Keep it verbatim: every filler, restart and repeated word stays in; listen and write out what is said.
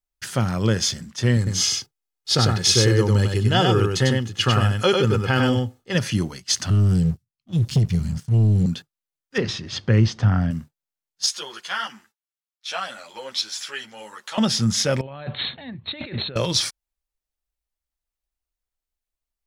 far less intense. Sad to say they'll make another attempt to try and open the panel in a few weeks' time. We'll keep you informed. This is Space Time. Still to come, China launches three more reconnaissance satellites and ticket sales